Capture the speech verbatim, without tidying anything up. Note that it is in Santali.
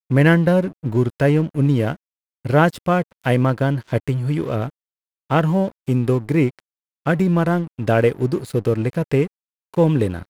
ᱢᱮᱱᱟᱱᱰᱟᱨ ᱜᱩᱨ ᱛᱟᱭᱚᱢ ᱩᱱᱤᱭᱟᱜ ᱨᱟᱡᱽᱯᱟᱴ ᱟᱭᱢᱟᱜᱟᱱ ᱦᱟᱹᱴᱤᱧ ᱦᱩᱭᱩᱜᱼᱟ, ᱟᱨᱦᱚᱸ ᱤᱱᱫᱳᱼᱜᱨᱤᱠ ᱟᱹᱰᱤ ᱢᱟᱨᱟᱝ ᱫᱟᱲᱮ ᱩᱫᱩᱜ ᱥᱚᱫᱚᱨ ᱞᱮᱠᱟᱛᱮ ᱠᱚᱢ ᱞᱮᱱᱟ ᱾